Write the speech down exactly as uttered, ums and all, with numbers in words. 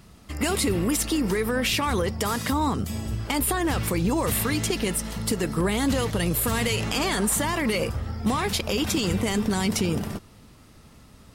Go to whiskey river charlotte dot com and sign up for your free tickets to the grand opening Friday and Saturday, March eighteenth and nineteenth.